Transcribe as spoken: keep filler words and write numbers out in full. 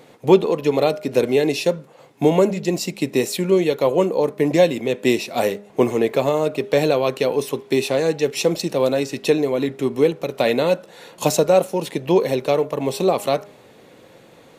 बुध और जुमरात की दरमियानी शब मुमंदी जिनसी की तहसीलों यकागुंड और पिंडियाली में पेश आए। उन्होंने कहा कि पहला वाक़या उस वक्त पेश आया जब शमसी तवानाई से चलने वाली ट्यूबवेल पर तैनात खसादार फोर्स के दो एहलकारों पर मुसल्लह अफराद